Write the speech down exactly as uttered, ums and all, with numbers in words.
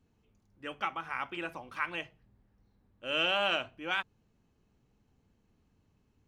เดี๋ยวกลับมาหาปีละสองครั้งเลยเออดีป่ะ